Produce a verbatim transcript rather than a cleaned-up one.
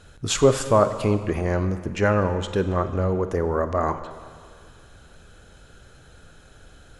The swift thought came to him that the generals did not know what they were about.